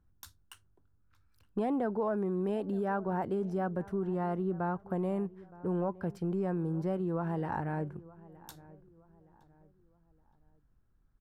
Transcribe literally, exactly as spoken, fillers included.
Nyande go'o min meeɗi yaago Haɗejiya Baturiya Riba konen ɗum wakkati ndiyam min jari wahala aradu.